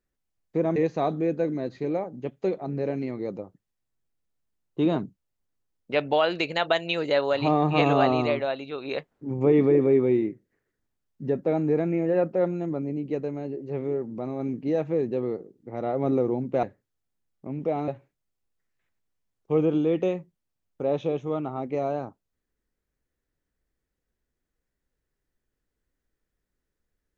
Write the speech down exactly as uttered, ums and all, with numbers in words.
फिर हम छह सात बजे तक मैच खेला जब तक अंधेरा नहीं हो गया था। ठीक है। जब बॉल दिखना बंद नहीं हो जाए, वो वाली हाँ हाँ येलो वाली हाँ, रेड वाली जो भी है। वही वही वही वही। जब तक अंधेरा नहीं हो जाए जब तक हमने बंद ही नहीं किया था मैच। जब बंद बंद किया फिर जब घर आए मतलब रूम पे आए, रूम पे आए थोड़ी देर लेटे, फ्रेश व्रेश हुआ, नहा के आया।